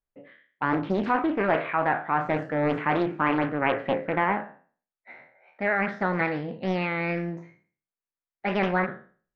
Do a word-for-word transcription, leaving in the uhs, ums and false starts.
Um, can you talk me through like how that process goes? How do you find like the right fit for that? There are so many. And again, one